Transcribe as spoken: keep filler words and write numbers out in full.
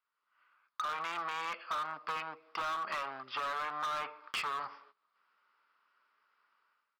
Connie Mae, Ang Peng Tiam, and Jeremiah Chu.